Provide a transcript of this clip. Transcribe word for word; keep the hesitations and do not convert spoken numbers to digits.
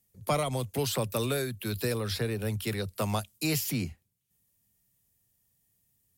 Paramount Plusalta löytyy Taylor Sheridanin kirjoittama Esi